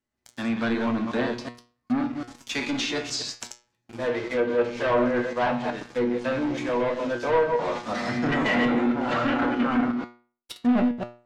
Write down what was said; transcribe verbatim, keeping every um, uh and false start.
Anybody want to bet? Hmm? Chicken shits? Maybe he'll just show her right at his big thing, she'll open the door for us.